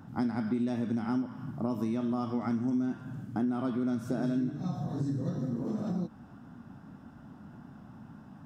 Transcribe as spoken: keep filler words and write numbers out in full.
عن عبد الله بن عمرو رضي الله عنهما أن رجلا سأل